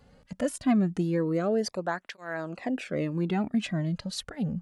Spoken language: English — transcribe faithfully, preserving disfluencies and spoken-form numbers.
At this time of the year, we always go back to our own country and we don't return until spring.